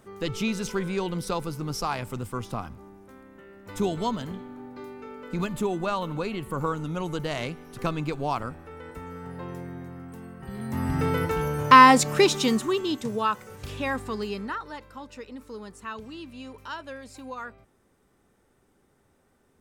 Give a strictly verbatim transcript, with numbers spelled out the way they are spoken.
that Jesus revealed himself as the Messiah for the first time. To a woman, he went to a well and waited for her in the middle of the day to come and get water. As Christians, we need to walk carefully and not let culture influence how we view others who are